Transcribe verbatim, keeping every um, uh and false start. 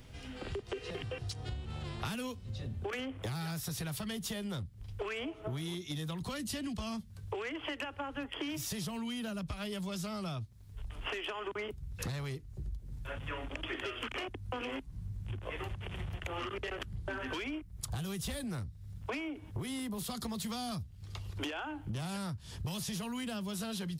Allô? Oui. Ah, ça c'est la femme à Étienne. Oui. Oui, il est dans le coin, Étienne, ou pas? Oui, c'est de la part de qui? C'est Jean-Louis, là, l'appareil à voisin, là. C'est Jean-Louis. Eh oui. Oui. Allô, Étienne? Oui. Oui, bonsoir, comment tu vas? Bien. Bien. Bon, c'est Jean-Louis, là, voisin, j'habite